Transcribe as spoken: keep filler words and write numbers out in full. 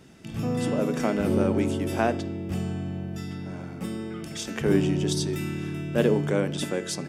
So whatever kind of uh, week you've had, uh, I just encourage you just to let it all go and just focus on